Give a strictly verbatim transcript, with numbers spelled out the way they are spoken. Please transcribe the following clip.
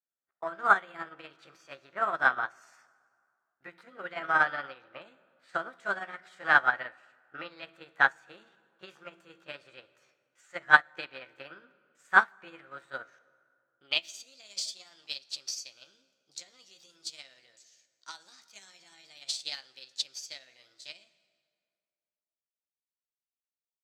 Onu arayan bir kimse gibi olamaz. Bütün ulemanın ilmi sonuç olarak şuna varır: milleti tasih, hizmeti tecrid, sıhhatli bir din, saf bir huzur. Nefsiyle yaşayan bir kimsenin canı gidince ölür. Allah Teala ile yaşayan bir kimse ölünce